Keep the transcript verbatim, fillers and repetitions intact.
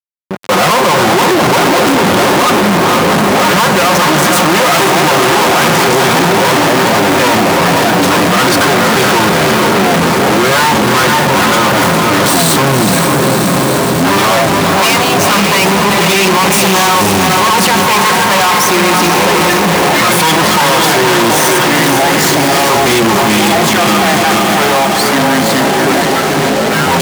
wants to know, what's your favorite playoff series you've played in? My favorite playoff series for me would be the playoff series you played in.